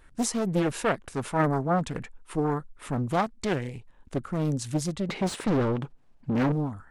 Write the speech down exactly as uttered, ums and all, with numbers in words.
This had the effect the farmer wanted, for from that day the cranes visited his field no more.